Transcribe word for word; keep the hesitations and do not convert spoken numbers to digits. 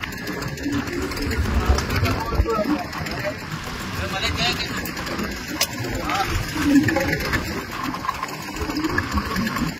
Balik